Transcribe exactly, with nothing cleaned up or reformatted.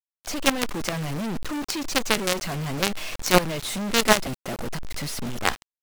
책임을 보장하는 통치체제로 전환을 지원할 준비가 됐다고 덧붙였습니다.